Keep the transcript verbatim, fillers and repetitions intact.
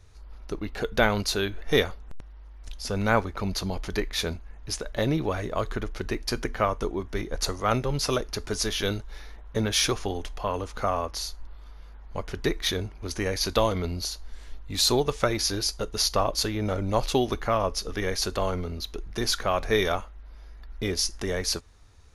that we cut down to here. So now we come to my prediction. Is there any way I could have predicted the card that would be at a random selector position in a shuffled pile of cards? My prediction was the Ace of Diamonds. You saw the faces at the start, so you know not all the cards are the Ace of Diamonds, but this card here is the Ace of